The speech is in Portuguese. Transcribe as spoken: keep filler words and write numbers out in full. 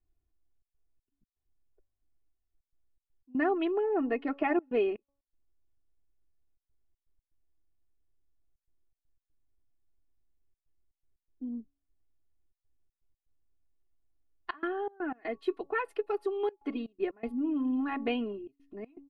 Não, me manda que eu quero ver. Hum. Ah, é tipo quase que fosse uma trilha, mas não, não é bem isso, né?